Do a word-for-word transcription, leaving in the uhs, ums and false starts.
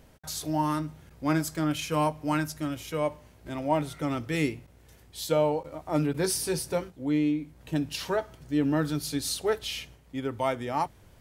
swan, when it's going to show up, when it's going to show up, and what it's going to be. So uh, under this system, we can trip the emergency switch either by the op